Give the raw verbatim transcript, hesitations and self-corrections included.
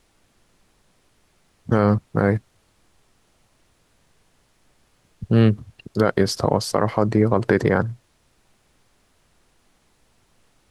اه اي. مم. لا يا اسطى، هو الصراحة دي غلطتي يعني.